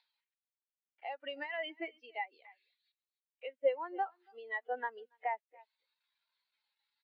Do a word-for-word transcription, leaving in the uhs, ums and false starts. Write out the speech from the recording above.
El primero dice Jiraiya. El segundo, Minato Namikaze.